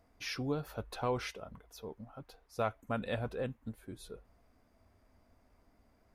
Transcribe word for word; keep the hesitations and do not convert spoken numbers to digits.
die Schuhe vertauscht angezogen hat, sagt man, er hat Entenfüße.